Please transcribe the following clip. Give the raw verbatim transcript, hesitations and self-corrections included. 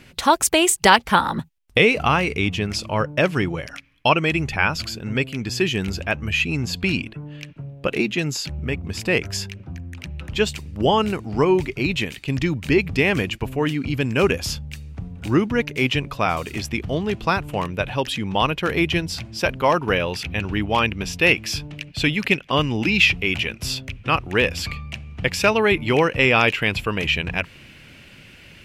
Talkspace dot com. A I agents are everywhere, automating tasks and making decisions at machine speed. But agents make mistakes. Just one rogue agent can do big damage before you even notice. Rubrik Agent Cloud is the only platform that helps you monitor agents, set guardrails, and rewind mistakes, so you can unleash agents, not risk. Accelerate your A I transformation at